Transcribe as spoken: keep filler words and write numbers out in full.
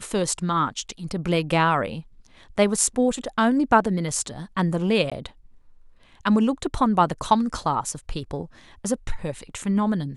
first marched into Blairgowrie, they were sported only by the minister and the laird, and were looked upon by the common class of people as a perfect phenomenon.